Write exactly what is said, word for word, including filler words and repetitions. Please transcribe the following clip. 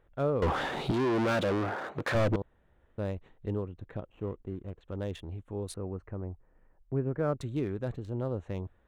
Oh, you, madam, the Cardinal. Say, in order to cut short the explanation he foresaw was coming. With regard to you, that is another thing.